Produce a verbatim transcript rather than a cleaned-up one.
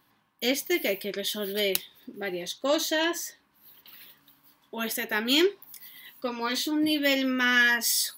este que hay que resolver varias cosas, o este también. Como es un nivel más